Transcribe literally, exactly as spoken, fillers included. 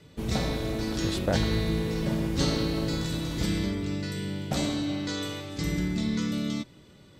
Respect.